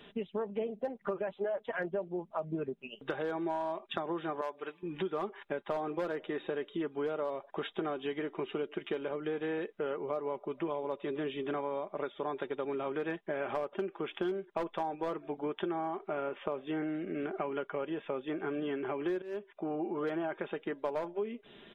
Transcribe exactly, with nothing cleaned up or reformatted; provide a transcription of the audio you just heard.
پیشرفت گەیشتن کۆگەشتە چ ئەنجام بۆ ئەبیورەتی دەهەیەما چەند ڕۆژان ڕابردوودا تاوانبارێکی سەرەکیە بویارە کوشتنا جێگیری کۆنسولە تورکیا لە هەولێرێ و هەروەکو دوو هاوڵاتیان دێن ژیندنەوە ڕێستۆرانتێکە دەبوون لە هەولێرێ هاتن کوشتن ئەو تاوانبار بگوتنا سازیین ئەولەکاریە سازیین ئەمنیین هەولێرێ و وێنەیە کەسێکی بەڵاو بووی